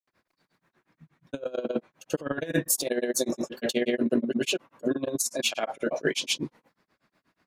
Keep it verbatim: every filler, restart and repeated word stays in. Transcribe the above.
The purported standards include criteria for membership, governance, and chapter operation.